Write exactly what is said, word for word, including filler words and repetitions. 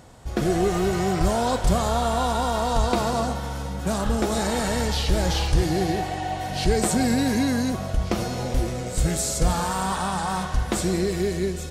Jésus, Jésus, ça,